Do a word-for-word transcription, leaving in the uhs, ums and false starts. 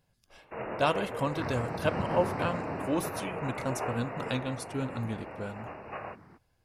Dadurch konnte der Treppenaufgang großzügig mit transparenten Eingangstüren angelegt werden.